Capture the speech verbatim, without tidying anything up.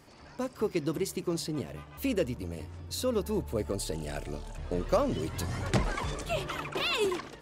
Pacco che dovresti consegnare. Fidati di me, solo tu puoi consegnarlo. Un conduit. Che? Ehi!